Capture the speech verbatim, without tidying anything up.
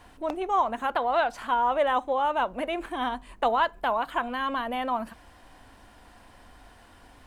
คุณที่บอกนะคะแต่ว่าแบบช้าไปแล้วเพราะว่าแบบไม่ได้มาแต่ว่าแต่ว่าครั้งหน้ามาแน่นอนค่ะ